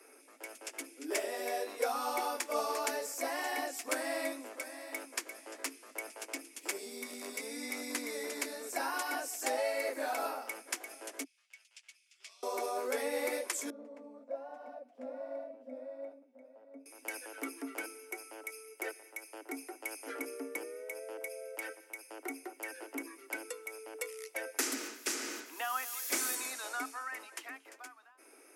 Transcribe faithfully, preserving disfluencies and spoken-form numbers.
Let your voices ring. He is our Savior. Glory to the King. Now if you feel you need an upper and you can't get by without